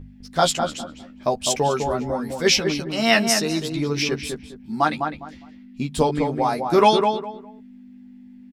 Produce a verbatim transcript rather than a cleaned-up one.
customers, helps stores run more efficiently, and saves dealerships money. He told me why good old